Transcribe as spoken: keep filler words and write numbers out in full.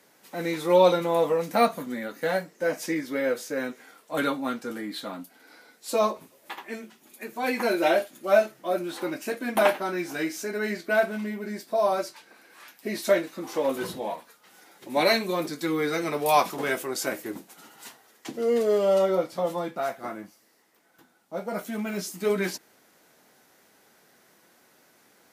and he's rolling over on top of me, okay? That's his way of saying, I don't want the leash on. So, in, if I do that, well, I'm just going to tip him back on his leash. See the way he's grabbing me with his paws? He's trying to control this walk. And what I'm going to do is I'm going to walk away for a second. Uh, I've got to turn my back on him. I've got a few minutes to do this.